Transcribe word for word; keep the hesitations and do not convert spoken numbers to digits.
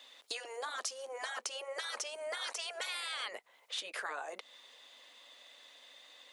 "You naughty, naughty, naughty, naughty man!" she cried.